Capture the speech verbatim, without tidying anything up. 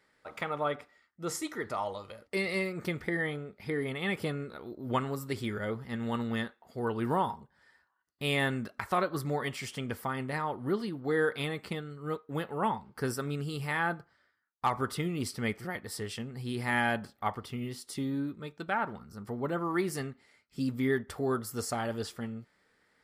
like kind of like the secret to all of it. In, in comparing Harry and Anakin, one was the hero and one went horribly wrong. And I thought it was more interesting to find out really where Anakin re- went wrong. Because, I mean, he had opportunities to make the right decision. He had opportunities to make the bad ones. And for whatever reason, he veered towards the side of his friend